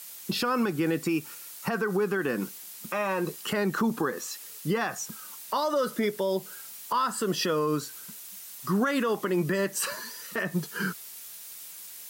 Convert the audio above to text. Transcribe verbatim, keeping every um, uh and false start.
Sean McGinnity, Heather Witherden, and Ken Kupris. Yes, all those people, awesome shows, great opening bits, and